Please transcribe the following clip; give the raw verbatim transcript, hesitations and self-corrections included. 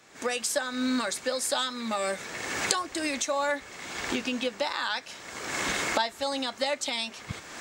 break something or spill something or don't do your chore, you can give back by filling up their tank